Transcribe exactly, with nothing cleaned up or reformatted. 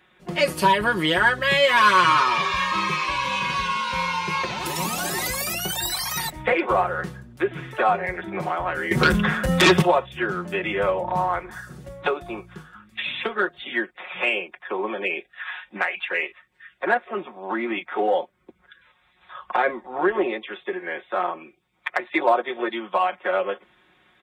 It's time for viewer mail! Hey, Roderick. This is Scott Anderson, the Mile High Reaper. Just watched your video on dosing sugar to your tank to eliminate nitrate. And that sounds really cool. I'm really interested in this. Um, I see a lot of people that do vodka, but